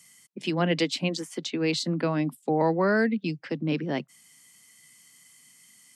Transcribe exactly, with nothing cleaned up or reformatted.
If you wanted to change the situation going forward, you could maybe like